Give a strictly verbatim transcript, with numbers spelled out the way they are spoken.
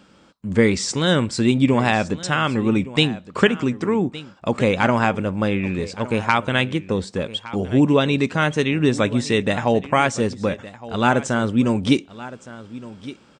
very slim. So then you don't have the time to really think critically through, okay, I don't have enough money to do this. Okay, how can I get those steps? Well, who do I need to contact to do this? Like you said, that whole process. But a lot of times we don't get